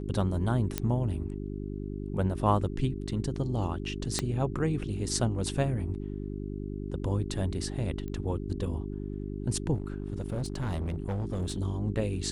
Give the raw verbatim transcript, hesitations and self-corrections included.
But on the ninth morning, when the father peeped into the lodge to see how bravely his son was faring, the boy turned his head toward the door and spoke for the first time in all those long days.